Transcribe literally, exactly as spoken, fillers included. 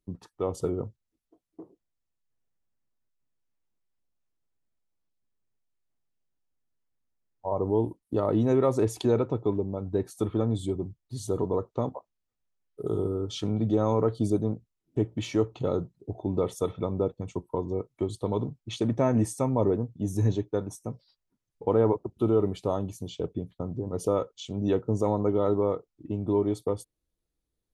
Bir tık daha seviyorum. Marvel ya yine biraz eskilere takıldım ben. Dexter falan izliyordum diziler olarak da ama e, şimdi genel olarak izlediğim pek bir şey yok ya. Okul dersler falan derken çok fazla göz atamadım. İşte bir tane listem var benim. İzlenecekler listem. Oraya bakıp duruyorum işte hangisini şey yapayım falan diye. Mesela şimdi yakın zamanda galiba Inglourious Basterds